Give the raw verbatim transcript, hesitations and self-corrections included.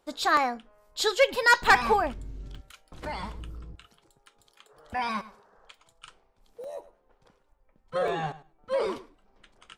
The child. Children cannot parkour. Bruh. Bruh. Bruh. Bruh.